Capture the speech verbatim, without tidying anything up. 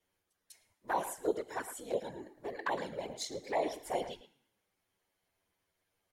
Was würde passieren, wenn alle Menschen gleichzeitig